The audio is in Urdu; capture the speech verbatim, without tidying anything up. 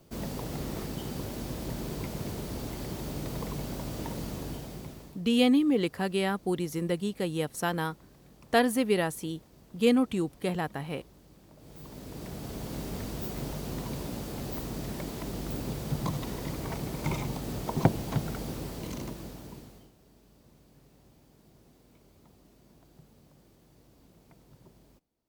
ڈی این اے میں لکھا گیا پوری زندگی کا یہ افسانہ طرز وراثی گینوٹیوپ کہلاتا ہے۔